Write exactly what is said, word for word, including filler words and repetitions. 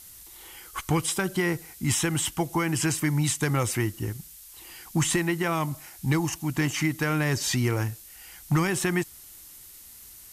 V podstatě jsem spokojen se svým místem na světě. Už si nedělám neuskutečnitelné cíle. Mnohé se mi